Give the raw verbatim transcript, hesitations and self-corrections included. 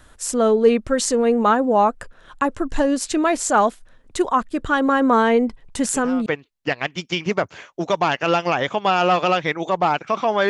Slowly pursuing my walk, I proposed to myself to occupy my mind to some เป็นอย่างนั้นจริงๆที่แบบอุกกาบาตกำลังไหลเข้ามาเรากำลังเห็นอุกกาบาตเข้าเข้ามา